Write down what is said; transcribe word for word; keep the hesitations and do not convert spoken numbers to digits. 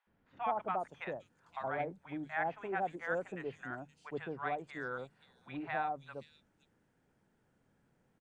Let's talk about the kit. All right, we actually have the air conditioner, which is right here. We have the